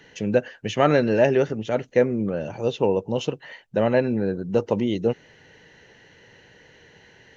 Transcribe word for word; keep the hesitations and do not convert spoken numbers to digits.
مش من ده مش معنى ان الاهلي واخد مش عارف كام، حداشر ولا اتناشر، ده معناه ان ده طبيعي. ده